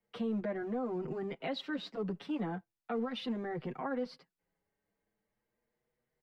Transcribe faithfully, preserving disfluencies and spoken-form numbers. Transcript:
came better known when Esther Slobodkina, a Russian-American artist,